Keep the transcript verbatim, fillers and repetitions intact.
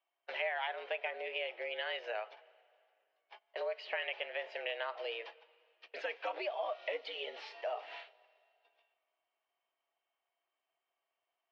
Hair, I don't think I knew he had green eyes, though. And Wick's trying to convince him to not leave. It's like, gotta be all edgy and stuff.